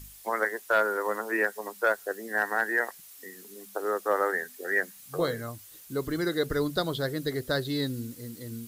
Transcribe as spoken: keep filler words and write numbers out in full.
Hola, ¿qué tal? Buenos días, ¿cómo estás, Karina, Mario? Y un saludo a toda la audiencia, bien. Bueno, lo primero que preguntamos a la gente que está allí en, en,